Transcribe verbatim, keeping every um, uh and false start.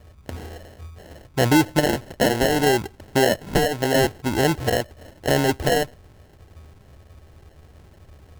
Now these tanks are rated for having as the impact, and they pass